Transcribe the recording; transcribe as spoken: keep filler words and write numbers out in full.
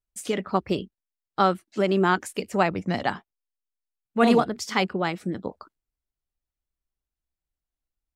get a copy of Lenny Marks Gets Away with Murder? What oh. do you want them to take away from the book?